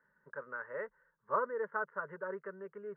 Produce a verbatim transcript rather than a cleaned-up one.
करना है वह मेरे साथ साझेदारी करने के लिए